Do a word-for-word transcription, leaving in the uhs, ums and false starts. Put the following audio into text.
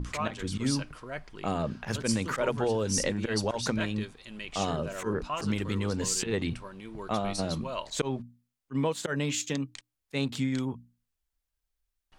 connect with you um, has been incredible and, and very welcoming uh, for, for me to be new in the city. Um, well. So, Remote Start Nation, thank you.